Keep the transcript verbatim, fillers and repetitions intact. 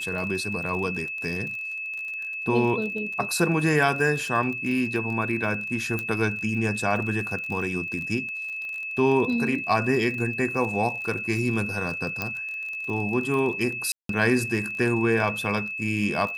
शराबे से भरा हुआ देखते हैं। तो बिल्कुल बिल्कुल। अक्सर मुझे याद है शाम की जब हमारी रात की शिफ्ट अगर तीन या चार बजे खत्म हो रही होती थी, तो हम्म। करीब आधे एक घंटे का वॉक करके ही मैं घर आता था। तो वो जो एक सनराइज देखते हुए आप सड़क की आप